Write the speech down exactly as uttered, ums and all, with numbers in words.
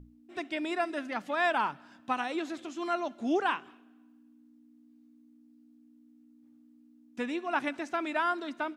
que miran desde afuera, para ellos esto es una locura. Te digo, la gente está mirando y están